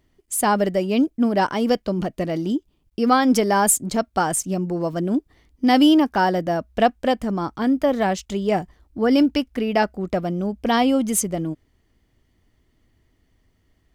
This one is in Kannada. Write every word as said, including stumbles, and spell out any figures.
ಸಾವಿರದ ಎಂಟುನೂರ ಐವತ್ತೊಂಬತ್ತರಲ್ಲಿ ಇವಾಂಜೆಲಾಸ್ ಝಪ್ಪಾಸ್ ಎಂಬುವವನು ನವೀನ ಕಾಲದ ಪ್ರಪ್ರಥಮ ಅಂತರರಾಷ್ಟ್ರೀಯ ಒಲಿಂಪಿಕ್ ಕ್ರೀಡಾಕೂಟವನ್ನು ಪ್ರಾಯೋಜಿಸಿದನು.